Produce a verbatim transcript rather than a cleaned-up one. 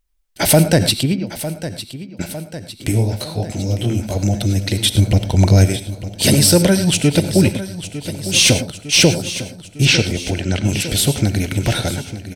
А фонтанчики видел? А фонтанчики видел? А фонтанчики. Биолог хлопнул ладонью по обмотанной клетчатым платком голове. Я не сообразил, что это пули. Щелк, щелк. Еще две пули нырнули в песок на гребне бархана.